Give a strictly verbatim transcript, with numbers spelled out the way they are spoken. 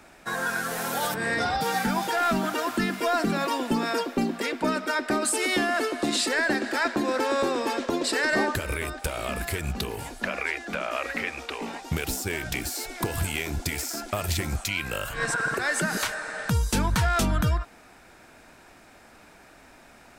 No carro não tem porta-luva, tem porta-calcinha de xereca coroa, xereca. Carreta Argento, Carreta Argento, Mercedes, Corrientes, Argentina.